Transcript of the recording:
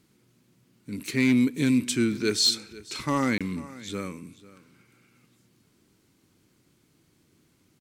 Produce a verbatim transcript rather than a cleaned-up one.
and came into this time zone.